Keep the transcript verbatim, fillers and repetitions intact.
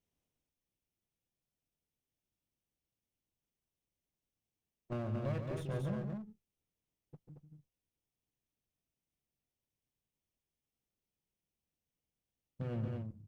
Hm, ne yapıyorsun o zaman? Hm.